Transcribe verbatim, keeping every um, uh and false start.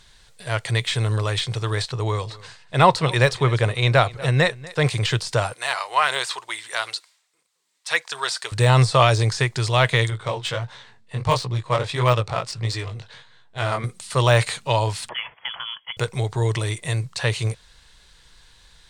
our connection in relation to the rest of the world. And ultimately, that's where we're going to end up. And that thinking should start now. Why on earth would we um, take the risk of downsizing sectors like agriculture and possibly quite a few other parts of New Zealand um, for lack of, a bit more broadly, and taking